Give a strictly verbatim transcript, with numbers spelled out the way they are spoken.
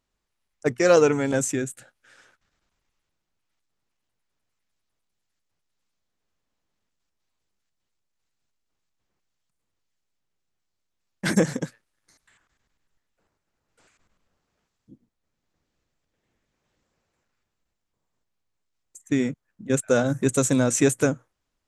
¿A qué hora duermen la siesta? Sí, ya está, ya estás en la siesta.